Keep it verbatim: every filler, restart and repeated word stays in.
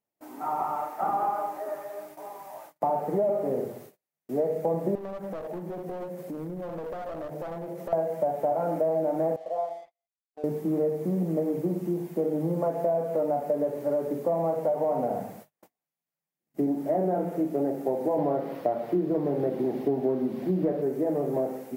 Πατριώτες, η εκπομπή μας ακούγεται σημείο μετά τα μεσάνυχτα στα σαράντα ένα μέτρα και υπηρετεί με ειδήσεις και μηνύματα στον απελευθερωτικό μας αγώνα. Στην έναρξη των εκπομπών μας ταυτίζομαι με την συμβολική για το γένος μας